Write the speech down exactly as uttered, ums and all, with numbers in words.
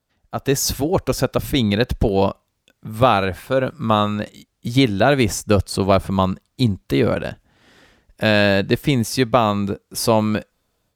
att det är svårt att sätta fingret på varför man gillar viss döds och varför man inte gör det. Eh, det finns ju band som